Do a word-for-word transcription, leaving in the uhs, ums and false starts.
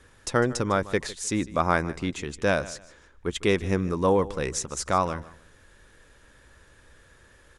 turned to my fixed seat behind the teacher's desk, which gave him the lower place of a scholar.